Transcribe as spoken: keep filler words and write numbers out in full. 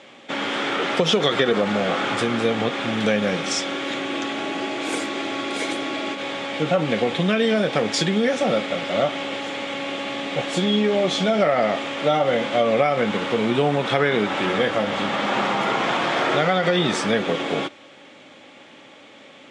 胡椒かければもう全然問題ないです。で多分ねこれ隣がね多分釣り具屋さんだったのかな。釣りをしながらラーメンあのラーメンとかこのうどんを食べるっていうね感じ、なかなかいいですねこれ。こう